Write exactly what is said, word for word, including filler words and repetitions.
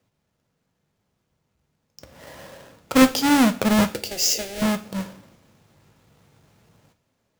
какие пробки сегодня